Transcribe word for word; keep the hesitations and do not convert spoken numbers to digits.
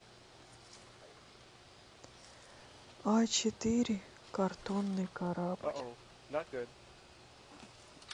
а четыре картонный корабль